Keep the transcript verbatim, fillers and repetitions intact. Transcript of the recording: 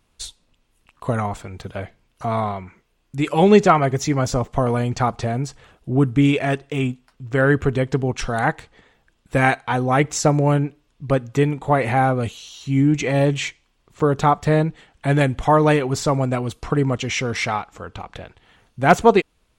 quite often today. Um, the only time I could see myself parlaying top tens would be at a very predictable track that I liked someone but didn't quite have a huge edge for a top ten, and then parlay it with someone that was pretty much a sure shot for a top ten. That's about the